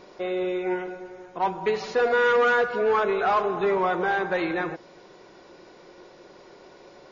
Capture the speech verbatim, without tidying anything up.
رب السماوات والأرض وما بينهما